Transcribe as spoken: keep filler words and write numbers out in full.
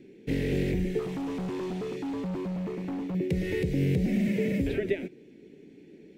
Turn down.